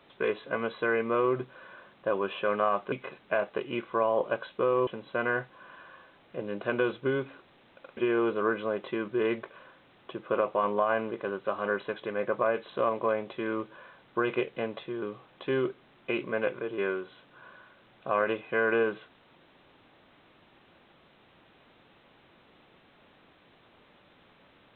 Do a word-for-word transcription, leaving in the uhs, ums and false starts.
Space Emissary mode that was shown off this week at the E four All Expo Center in Nintendo's booth. The video is originally too big to put up online because it's one hundred sixty megabytes, so I'm going to break it into two eight minute videos. Alrighty, here it is.